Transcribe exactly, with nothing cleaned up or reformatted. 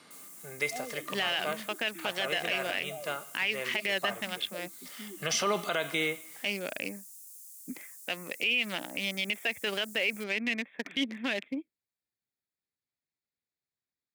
de estas tres comarcas a través de la herramienta del farming. No solo para que... أيوة أيوة طب إيه ما يعني نفسك تتغدى إيه بما إن نفسك فيه دلوقتي؟